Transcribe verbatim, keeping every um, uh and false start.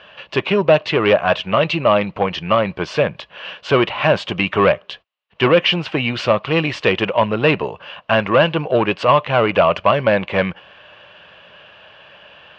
to kill bacteria at ninety-nine point nine percent, so it has to be correct. Directions for use are clearly stated on the label, and random audits are carried out by Manchem